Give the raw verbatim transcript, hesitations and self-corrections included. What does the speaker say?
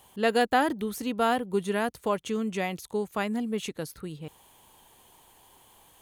لگاتار دوسری بار Gujarat Fortune giants کو فائنل میں شکست ہوئی ہے۔